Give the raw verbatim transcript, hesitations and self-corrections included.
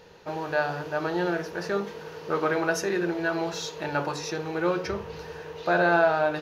La, la mañana de la expresión, luego corrimos la serie, terminamos en la posición número ocho para